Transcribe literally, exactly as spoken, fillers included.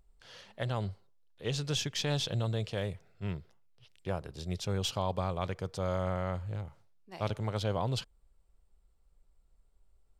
En dan is het een succes en dan denk jij, hmm, ja, dit is niet zo heel schaalbaar. Laat ik het, uh, ja, nee. laat ik het maar eens even anders.